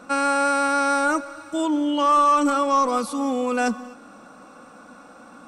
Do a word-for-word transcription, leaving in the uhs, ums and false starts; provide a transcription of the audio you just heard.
الله ورسوله